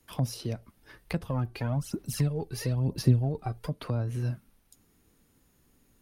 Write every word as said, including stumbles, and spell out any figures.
Francia, quatre-vingt-quinze, zéro zéro zéro à Pontoise.